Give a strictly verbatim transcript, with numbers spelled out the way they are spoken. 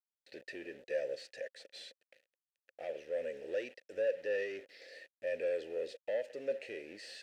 Institute in Dallas, Texas. I was running late that day, and as was often the case,